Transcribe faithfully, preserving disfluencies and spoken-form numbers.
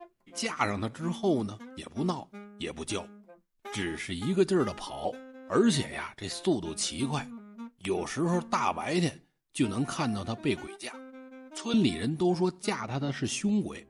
架上他之后呢，也不闹也不叫，只是一个劲儿的跑，而且呀，这速度奇快，有时候大白天就能看到他背鬼架。村里人都说架他的是凶鬼，